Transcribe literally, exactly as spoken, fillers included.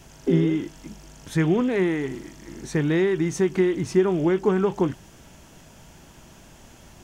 Y según eh, se lee, dice que hicieron huecos en los colchones